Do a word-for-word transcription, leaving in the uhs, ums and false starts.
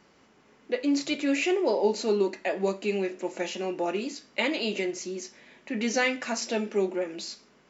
The institution will also look at working with professional bodies and agencies to design custom programmes